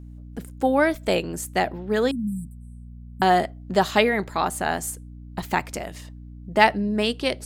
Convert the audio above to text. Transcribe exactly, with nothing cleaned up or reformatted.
four things that really uh, the hiring process effective, that make it